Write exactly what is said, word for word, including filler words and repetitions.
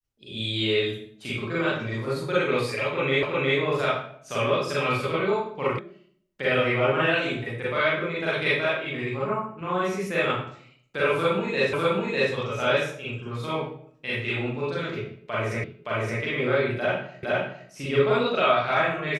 Y el chico que me atendió fue súper grosero conmigo conmigo, o sea, solo se molestó conmigo porque pero de igual manera le intenté pagar con mi tarjeta y me dijo: "No, no hay sistema". Pero fue muy des fue muy déspota, ¿sabes? Incluso, eh, llegó un punto en el que parecía parecía que me iba a gritar, ¿verdad? Si yo cuando trabajaba en un